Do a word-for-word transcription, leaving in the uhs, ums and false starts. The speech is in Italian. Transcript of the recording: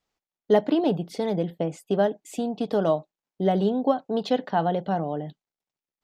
La prima edizione del festival si intitolò "La lingua mi cercava le parole".